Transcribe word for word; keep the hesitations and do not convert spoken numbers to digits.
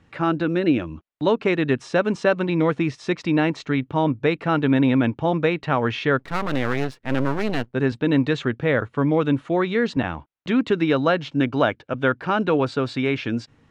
Condominium. Located at seven seventy Northeast sixty-ninth Street, Palm Bay Condominium and Palm Bay Towers share common areas and a marina that has been in disrepair for more than four years now. Due to the alleged neglect of their condo associations,